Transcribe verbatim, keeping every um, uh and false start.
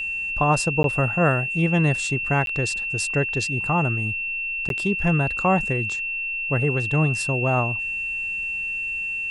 possible for her, even if she practiced the strictest economy, to keep him at Carthage, where he was doing so well.